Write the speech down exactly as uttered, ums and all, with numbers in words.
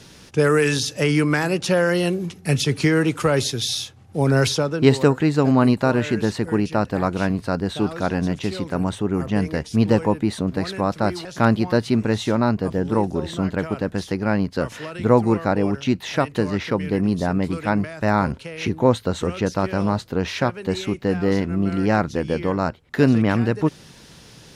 Este o criză umanitară și de securitate la granița de sud care necesită măsuri urgente. Mii de copii sunt exploatați. Cantități impresionante de droguri sunt trecute peste graniță. Droguri care ucid șaptezeci și opt de mii de americani pe an și costă societatea noastră șapte sute de miliarde de dolari. Când mi-am depus